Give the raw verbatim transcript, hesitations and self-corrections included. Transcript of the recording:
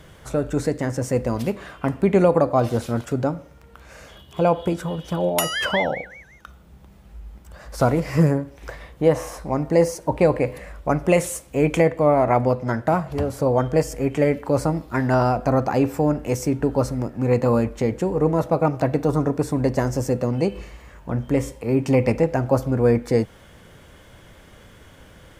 లో చూసే ఛాన్సెస్ అయితే ఉంది. అండ్ పీటీలో కూడా కాల్ చేస్తున్నారు, చూద్దాం. Hello పీచో sorry yes one plus okay okay one plus eight light కూడా రాబోతుందంట. So one plus eight light కోసం అండ్ తర్వాత ఐఫోన్ ఎస్ఈ టూ కోసం మీరైతే వెయిట్ చేయొచ్చు. రూమర్స్ ప్రకారం థర్టీ థౌసండ్ రూపీస్ ఉండే ఛాన్సెస్ అయితే ఉంది వన్ ప్లస్ ఎయిట్ లైట్ అయితే, దానికోసం మీరు వెయిట్ చేయొచ్చు.